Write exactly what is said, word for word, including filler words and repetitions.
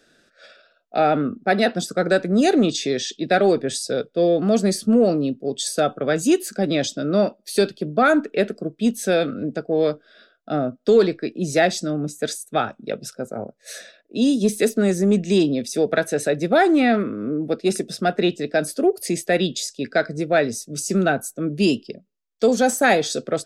Понятно, что когда ты нервничаешь и торопишься, то можно и с молнией полчаса провозиться, конечно, но все-таки бант – это крупица такого толика изящного мастерства, я бы сказала. И, естественно, замедление всего процесса одевания. Вот если посмотреть реконструкции исторические, как одевались в восемнадцатом веке, то ужасаешься просто